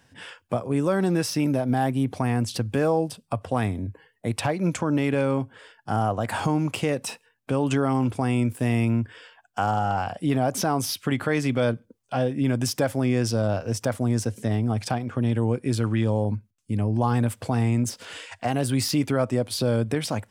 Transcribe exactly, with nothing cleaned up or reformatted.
But we learn in this scene that Maggie plans to build a plane, a Titan Tornado, uh, like home kit, build your own plane thing. Uh, you know, that sounds pretty crazy, but uh, you know, this definitely is a this definitely is a thing. Like Titan Tornado is a real, you know, line of planes. And as we see throughout the episode, there's like